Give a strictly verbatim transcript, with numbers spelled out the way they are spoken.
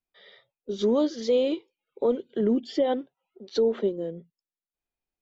Sursee und Luzern-Zofingen.